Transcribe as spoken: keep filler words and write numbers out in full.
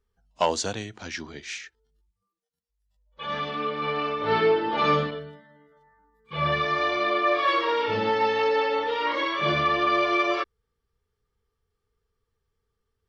آذر پژوهش.